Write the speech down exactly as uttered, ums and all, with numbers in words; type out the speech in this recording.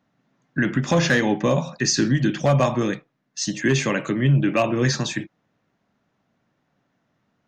Le plus proche aéroport est celui de Troyes-Barberey, situé sur la commune de Barberey-Saint-Sulpice.